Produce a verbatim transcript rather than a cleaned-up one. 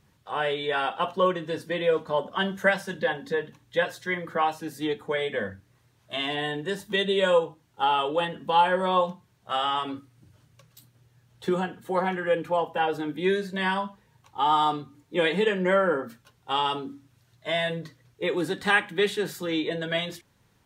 I uh, uploaded this video called Unprecedented, Jetstream Crosses the Equator. And this video uh, went viral, um, four hundred twelve thousand views now. Um, you know, it hit a nerve, um, and it was attacked viciously in the mainstream.